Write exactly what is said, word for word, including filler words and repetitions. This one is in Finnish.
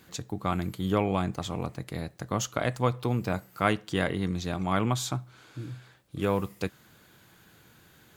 se kukainenkin jollain tasolla tekee, että koska et voi tuntea kaikkia ihmisiä maailmassa, hmm. joudutte